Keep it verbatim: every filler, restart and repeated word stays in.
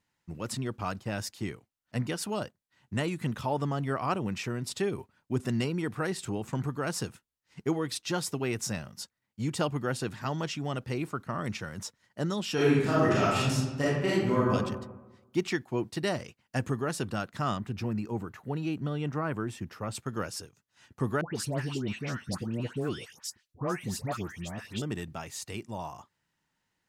what's in your podcast queue. And guess what? Now you can call them on your auto insurance too with the Name Your Price tool from Progressive. It works just the way it sounds. You tell Progressive how much you want to pay for car insurance, and they'll show you coverage options that fit your budget. Get your quote today at Progressive dot com to join the over twenty-eight million drivers who trust Progressive. Progressive Casualty Insurance Company and Affiliates. Price and coverage match limited by state law.